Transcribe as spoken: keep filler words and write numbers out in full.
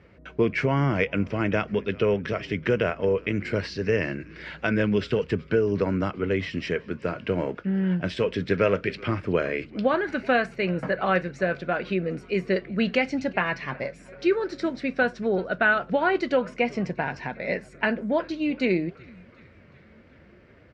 We'll try and find out what the dog's actually good at or interested in, and then we'll start to build on that relationship with that dog mm. and start to develop its pathway. One of the first things that I've observed about humans is that we get into bad habits. Do you want to talk to me first of all about why do dogs get into bad habits, and what do you do?